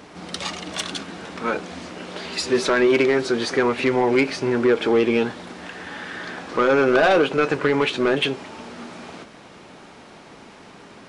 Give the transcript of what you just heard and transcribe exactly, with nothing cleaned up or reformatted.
But he's been starting to eat again, so just give him a few more weeks and he'll be up to weight again. But other than that, there's nothing pretty much to mention.